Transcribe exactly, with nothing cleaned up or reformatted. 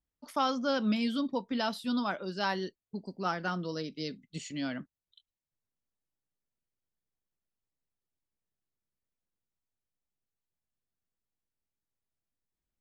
fazla mezun popülasyonu var özel hukuklardan dolayı diye düşünüyorum.